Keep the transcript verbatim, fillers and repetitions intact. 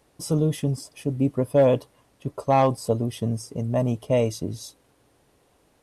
Solutions should be preferred to cloud solutions in many cases.